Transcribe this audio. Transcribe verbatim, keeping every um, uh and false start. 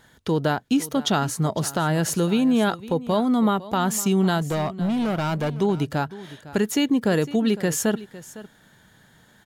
Toda istočasno ostaja Slovenija popolnoma pasivna do Milorada Dodika, predsednika Republike Srbije.